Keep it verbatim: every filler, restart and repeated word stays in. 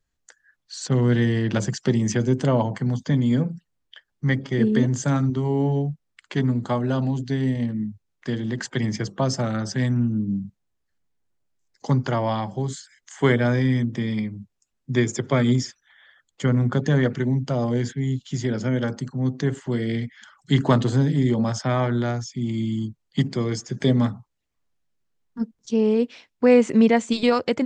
sobre las experiencias de trabajo que hemos tenido. Me quedé Sí, pensando que nunca hablamos de, de las experiencias pasadas en, con trabajos fuera de, de, de este país. Yo nunca te había preguntado eso y quisiera saber a ti cómo te fue y cuántos idiomas hablas y, y todo este tema. ok. Pues mira, sí, yo he tenido